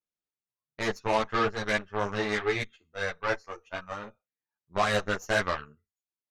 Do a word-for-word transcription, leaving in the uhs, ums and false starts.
Its waters eventually reach the Bristol Channel via the Severn.